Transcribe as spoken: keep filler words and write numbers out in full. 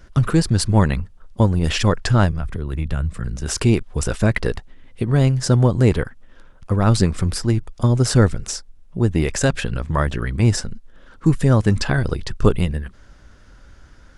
On Christmas morning, only a short time after Lady Dunfern's escape was effected, it rang somewhat later, arousing from sleep all the servants, with the exception of Marjorie Mason, who failed entirely to put in an